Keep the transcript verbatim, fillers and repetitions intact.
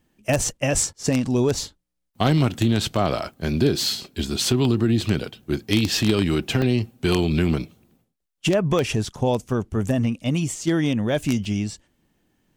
S S Saint Louis. I'm Martin Espada, and this is the Civil Liberties Minute with A C L U attorney Bill Newman. Jeb Bush has called for preventing any Syrian refugees